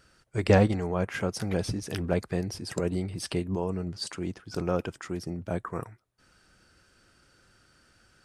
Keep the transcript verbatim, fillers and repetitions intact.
A guy in a white shirt, sunglasses and black pants is riding his skateboard on the street with a lot of trees in the background.